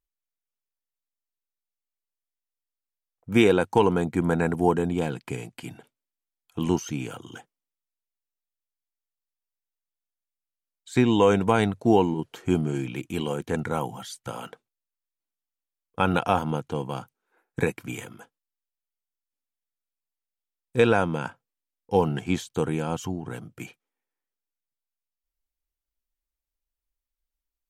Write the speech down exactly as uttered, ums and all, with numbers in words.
Vielä kolmenkymmenen vuoden jälkeenkin. Lucialle. Silloin vain kuollut hymyili iloiten rauhastaan. Anna Ahmatova, Requiem. Elämä on historiaa suurempi.